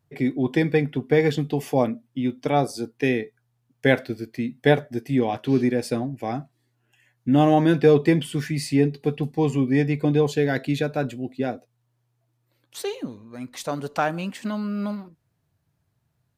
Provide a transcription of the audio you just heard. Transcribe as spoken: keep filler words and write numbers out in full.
que o tempo em que tu pegas no telefone e o trazes até perto de ti, perto de ti ou à tua direção, vá, normalmente é o tempo suficiente para tu pôs o dedo e quando ele chega aqui já está desbloqueado. Sim, em questão de timings não... não...